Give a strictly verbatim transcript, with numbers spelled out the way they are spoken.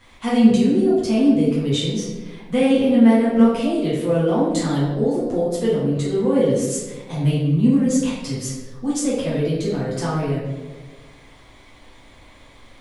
Having duly obtained their commissions, they in a manner blockaded for a long time all the ports belonging to the royalists and made numerous captives, which they carried into Barataria.